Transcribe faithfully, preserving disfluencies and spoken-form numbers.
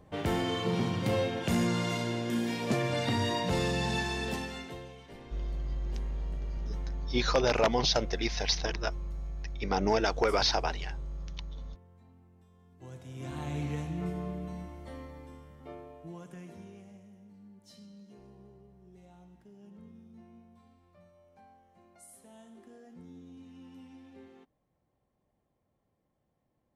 Hijo de Ramón Santelices Cerda y Manuela Cuevas Avaria.